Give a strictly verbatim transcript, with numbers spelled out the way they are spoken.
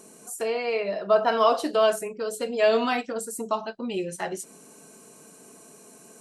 Você botar no outdoor, assim, que você me ama e que você se importa comigo, sabe?